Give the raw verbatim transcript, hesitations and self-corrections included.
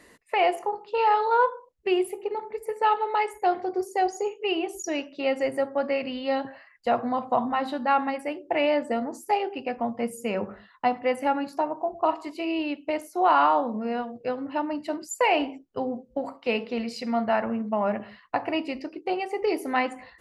fez com que ela visse que não precisava mais tanto do seu serviço e que às vezes eu poderia, de alguma forma, ajudar mais a empresa. Eu não sei o que que aconteceu. A empresa realmente estava com corte de pessoal. Eu, eu realmente eu não sei o porquê que eles te mandaram embora. Acredito que tenha sido isso, mas